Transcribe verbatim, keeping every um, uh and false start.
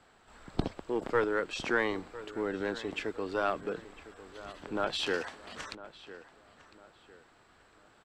a little further upstream to where it eventually trickles out, but not sure. Not sure.